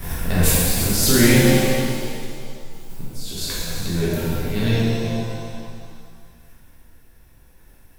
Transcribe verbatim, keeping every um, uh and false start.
And it's three. Let's just do it in the beginning.